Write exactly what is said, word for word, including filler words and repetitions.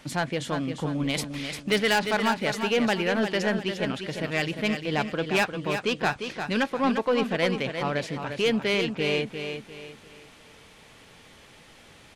circunstancias son comunes. Desde las farmacias siguen validando el test de antígenos que se realicen en la propia botica, de una forma un poco diferente. Ahora es el paciente el que